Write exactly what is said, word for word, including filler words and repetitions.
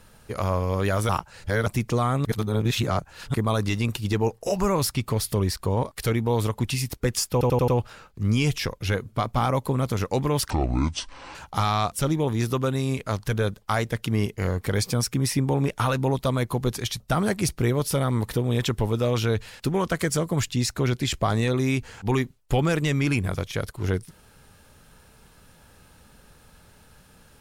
jaza Heratitlán, a také malé dedinky, kde bol obrovský kostolisko, ktorý bol z roku tisícpäťsto niečo, že pár rokov na to, že obrovská vec a celý bol vyzdobený teda aj takými kresťanskými symbolmi, ale bolo tam aj kopec, ešte tam nejaký sprievodca nám k tomu niečo povedal, že tu bolo také celkom štísko, že tí Španieli boli pomerne milí na začiatku, že